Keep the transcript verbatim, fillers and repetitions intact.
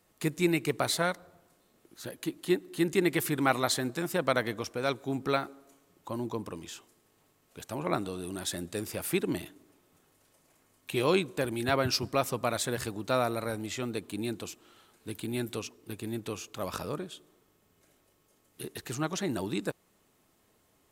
¿Qué tiene que pasar? O sea, ¿quién, ¿Quién tiene que firmar la sentencia para que Cospedal cumpla con un compromiso? Estamos hablando de una sentencia firme, que hoy terminaba en su plazo para ser ejecutada la readmisión de quinientos, de quinientos, de quinientos trabajadores. Es que es una cosa inaudita.